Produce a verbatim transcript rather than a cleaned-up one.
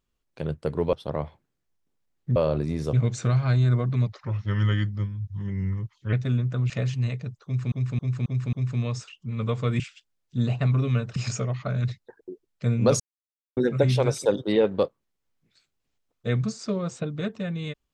كانت تجربة بصراحة لذيذة. هو بصراحة هي برضه مطروح جميلة جدا، من الحاجات اللي أنت مش عارف إن هي كانت تكون في تكون في تكون في تكون في تكون في مصر. النظافة دي اللي إحنا برضه ما نتخيل بصراحة يعني. كان النظافة بس ما نبدأش رهيب على بس. السلبيات بقى. بص، هو السلبيات يعني